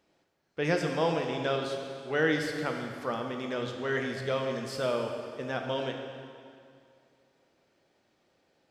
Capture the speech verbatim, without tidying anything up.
But he has a moment, he knows where he's coming from, and he knows where he's going, and so in that moment,